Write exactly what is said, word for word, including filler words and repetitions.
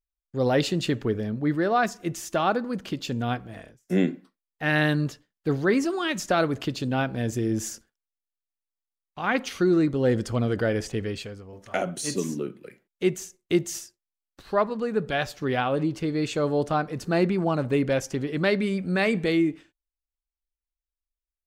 relationship with him, we realized it started with Kitchen Nightmares. Mm. And the reason why it started with Kitchen Nightmares is I truly believe it's one of the greatest T V shows of all time. Absolutely. It's, it's, it's probably the best reality T V show of all time. It's maybe one of the best T V. It may be, may be